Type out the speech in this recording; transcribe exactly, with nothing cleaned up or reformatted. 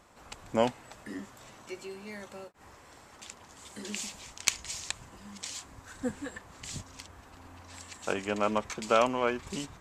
No? Did you hear about... Are you gonna knock it down, Whitey?